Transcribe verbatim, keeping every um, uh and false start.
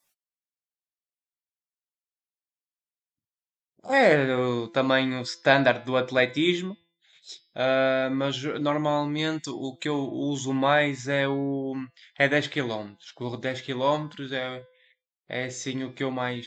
É o tamanho standard do atletismo, ah, mas normalmente o que eu uso mais é o é dez quilómetros. Corro dez quilómetros, é, é assim o que eu mais